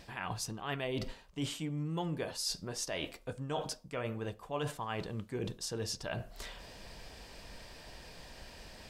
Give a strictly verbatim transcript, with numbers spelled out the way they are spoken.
house, and I made the humongous mistake of not going with a qualified and good solicitor.